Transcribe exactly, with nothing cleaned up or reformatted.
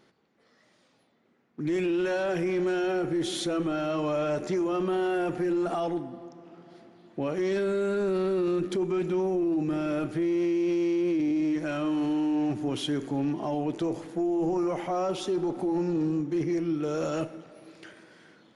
لله ما في السماوات وما في الأرض وإن تبدوا ما في أنفسكم أو تخفوه يحاسبكم به الله